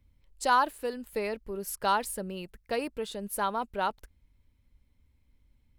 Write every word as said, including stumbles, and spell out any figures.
ਚਾਰ ਫ਼ਿਲਮਫੇਅਰ ਪੁਰਸਕਾਰ ਸਮੇਤ ਕਈ ਪ੍ਰਸ਼ੰਸਾਵਾਂ ਪ੍ਰਾਪਤ